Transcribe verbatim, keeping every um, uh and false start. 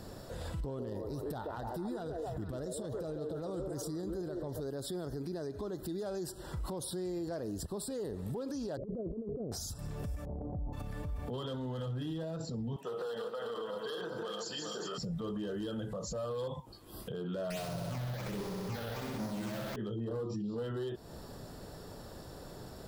con esta actividad, y para eso está del otro lado el presidente de la Confederación Argentina de Colectividades, José Gareis. José, buen día, ¿qué tal? ¿Cómo estás? Hola, muy buenos días, un gusto estar en contacto con ustedes. Bueno, sí, se presentó el día viernes pasado eh, la los días ocho y nueve